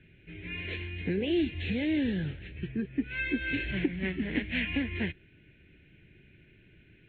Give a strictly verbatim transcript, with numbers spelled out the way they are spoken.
Me too.